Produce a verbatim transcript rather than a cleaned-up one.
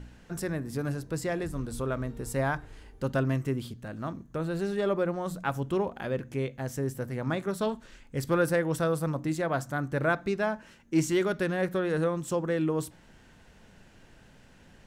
en ediciones especiales donde solamente sea totalmente digital, ¿no? Entonces eso ya lo veremos a futuro, a ver qué hace de estrategia Microsoft. Espero les haya gustado esta noticia bastante rápida, y si llego a tener actualización sobre los